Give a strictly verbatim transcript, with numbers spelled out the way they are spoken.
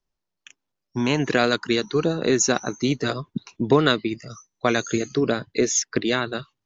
Mentre la criatura és adida, bona vida; quan la criatura és criada